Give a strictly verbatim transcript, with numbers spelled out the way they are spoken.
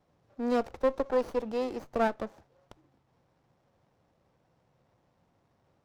нет, кто такой сергей истратов